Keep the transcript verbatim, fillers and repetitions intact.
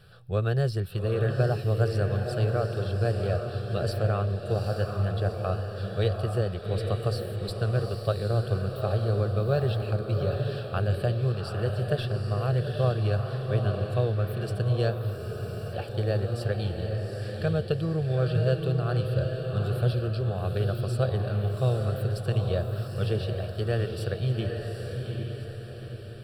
ومنازل في دير البلح وغزة ونصيرات وجباليا، وأسفر عن وقوع عدد من الجرحى. ويأتي ذلك وسط قصف مستمر بالطائرات والمدفعية والبوارج الحربية على خان يونس التي تشهد معارك ضارية بين المقاومة الفلسطينية والاحتلال الإسرائيلي. كما تدور مواجهات عنيفة منذ فجر الجمعة بين فصائل المقاومة الفلسطينية وجيش الاحتلال الإسرائيلي